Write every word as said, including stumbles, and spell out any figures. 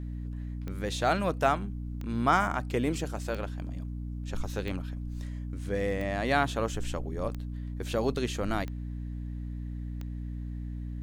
ושאלנו אותם, מה הכלים שחסר לכם היום, שחסרים לכם? והיה שלוש אפשרויות. אפשרות ראשונה,